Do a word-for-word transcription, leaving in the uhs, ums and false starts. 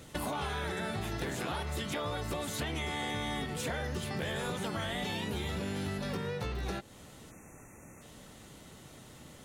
Choir, there's lots of joyful singing, church bells are ringing.